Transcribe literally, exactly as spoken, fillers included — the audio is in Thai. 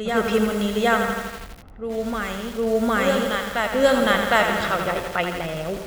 อยากพิมพ์วันนี้หรือยังรู้ไหมรู้ไหมเรื่องนั้นแต่เรื่องนั้นแต่เป็นข่าวใหญ่ไปแล้ว